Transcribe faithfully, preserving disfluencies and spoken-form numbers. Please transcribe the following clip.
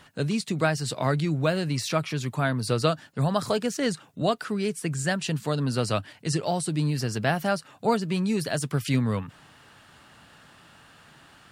Now, these two braysos argue whether these structures require mezuzah. Their whole machlekes is what creates the exemption for the mezuzah. Is it also being used as a bathhouse, or is it being used as a perfume room?